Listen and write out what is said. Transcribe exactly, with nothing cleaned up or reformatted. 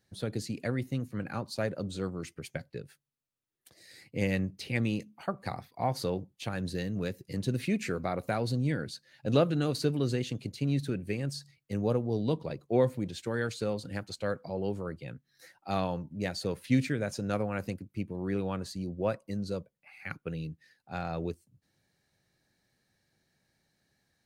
so I could see everything from an outside observer's perspective. And Tammy Harkoff also chimes in with Into the Future, about a thousand years. I'd love to know if civilization continues to advance and what it will look like, or if we destroy ourselves and have to start all over again. Um, yeah, so future, that's another one I think people really want to see what ends up happening uh, with